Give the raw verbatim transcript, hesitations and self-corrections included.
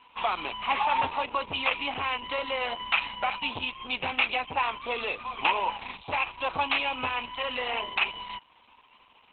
فهمه هشم میخوای با دیابی هندله وقتی هیت میدم میگن سمپله شخص بخوانی یا منتله